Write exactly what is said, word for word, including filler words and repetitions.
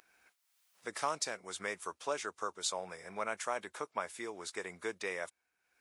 The content was made for pleasure purpose only, and when I tried to cook my feel was getting good day after